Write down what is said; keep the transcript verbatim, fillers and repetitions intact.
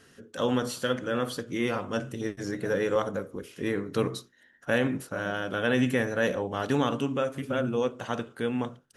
اول ما تشتغل تلاقي نفسك ايه عمال تهز كده ايه لوحدك وت- ايه وترقص. فاهم؟ فالاغاني دي كانت رايقه. وبعديهم على طول بقى في بقى اللي هو اتحاد القمه.